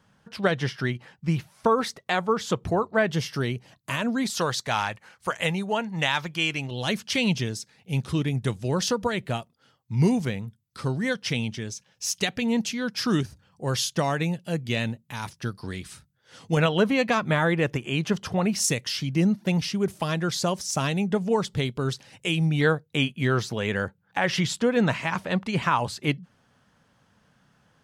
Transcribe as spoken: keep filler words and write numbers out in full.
Registry, the first ever support registry and resource guide for anyone navigating life changes, including divorce or breakup, moving, career changes, stepping into your truth, or starting again after grief. When Olivia got married at the age of twenty-six, she didn't think she would find herself signing divorce papers a mere eight years later. As she stood in the half-empty house, it